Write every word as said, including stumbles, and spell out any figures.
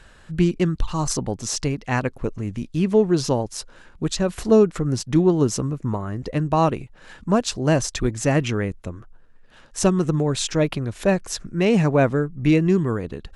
be impossible to state adequately the evil results which have flowed from this dualism of mind and body, much less to exaggerate them. Some of the more striking effects may, however, be enumerated,